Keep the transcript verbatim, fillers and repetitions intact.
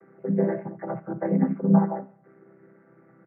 Suggereixen que les proteïnes formades